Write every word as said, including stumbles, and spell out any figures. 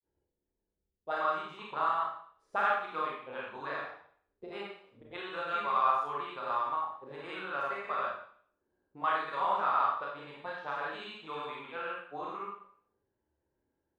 पंजी गुणा साठ किलोमीटर दूर है ते दिलगनी वासोड़ी गलामा रेल रस्ते पर मडगांव तकरीबन चालीस किलोमीटर पूर्व